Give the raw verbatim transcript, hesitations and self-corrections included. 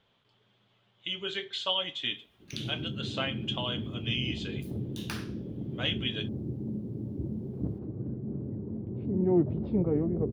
He was excited and at the same time uneasy. Maybe the... 흰 여기 비친가 여기가